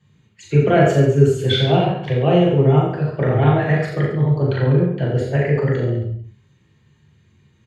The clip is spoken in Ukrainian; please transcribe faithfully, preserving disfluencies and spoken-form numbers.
Співпраця з США триває у рамках Програми експортного контролю та безпеки кордонів.